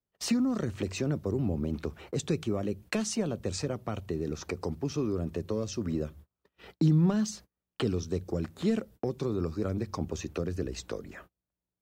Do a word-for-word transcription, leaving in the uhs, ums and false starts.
Si uno reflexiona por un momento, esto equivale casi a la tercera parte de los que compuso durante toda su vida, y más que los de cualquier otro de los grandes compositores de la historia.